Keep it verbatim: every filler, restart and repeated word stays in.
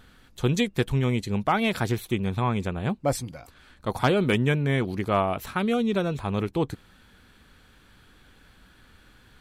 전직 대통령이 지금 빵에 가실 수도 있는 상황이잖아요. 맞습니다. 그러니까 과연 몇 년 내에 우리가 사면이라는 단어를 또 듣...